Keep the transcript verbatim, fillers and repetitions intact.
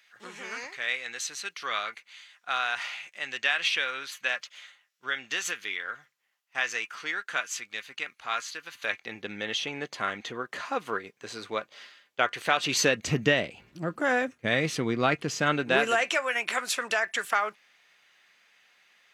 Mm-hmm. Okay, and this is a drug, uh, and the data shows that remdesivir has a clear-cut, significant positive effect in diminishing the time to recovery. This is what Doctor Fauci said today. Okay. Okay, so we like the sound of that. We like it when it comes from Doctor Fauci.